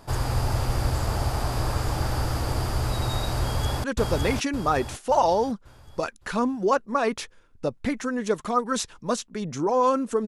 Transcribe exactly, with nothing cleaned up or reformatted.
of the nation might fall, but come what might, the patronage of Congress must be drawn from